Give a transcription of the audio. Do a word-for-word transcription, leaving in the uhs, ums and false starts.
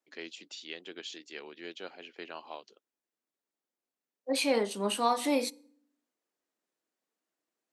你可以去体验这个世界，我觉得这还是非常好的。而且怎么说，所以